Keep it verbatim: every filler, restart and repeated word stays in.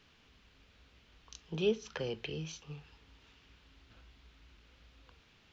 детская песня